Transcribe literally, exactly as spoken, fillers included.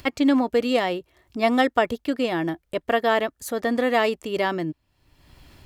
എല്ലാറ്റിനുമുപരിയായി ഞങ്ങൾ പഠിക്കുകയാണ് എപ്രകാരം സ്വതന്ത്രരായിത്തീരാമെന്ന്.